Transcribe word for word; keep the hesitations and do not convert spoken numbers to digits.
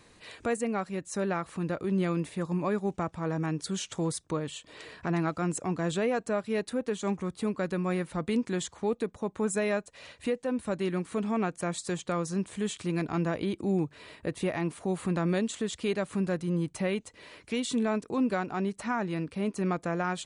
Bei senger Rezëllach vun der Union fir um Europaparlament zu Straßburg. An enger ganz engagéierter Riet huete Jean-Claude Juncker de moie verbindlech Quote proposéiert fir dem Verdelung vun hundertsechzigtausend Flüchtlingen an der E U. Et fir eng froh vun der Mënschlechkeet a vun der Dignitéit. Griechenland, Ungarn an Italien kéinte mat der Lage